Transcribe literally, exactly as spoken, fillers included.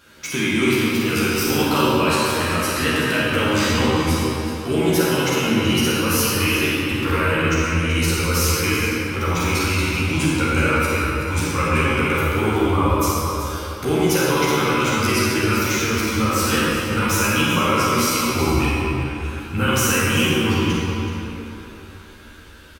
Что ее, извините меня за это слово, колбасит в тринадцать лет, и тогда очень много помнить о том, что у нее есть от вас секреты, и правильно, что у нее есть от вас секреты, потому что если этих не будет, тогда будет проблема, тогда впору волноваться. Помните о том, что когда нашим детям тринадцать, четырнадцать, пятнадцать лет, нам самим пора завести хобби. Нам самим нужно